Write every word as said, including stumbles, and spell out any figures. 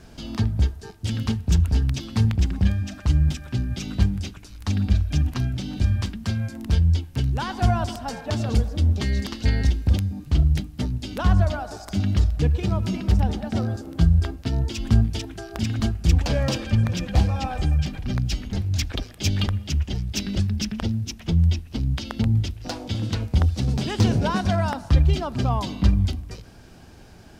Lazarus has just arisen. Lazarus, the King of Kings, has just arisen. Where is the Lord? This is Lazarus, the King of Songs.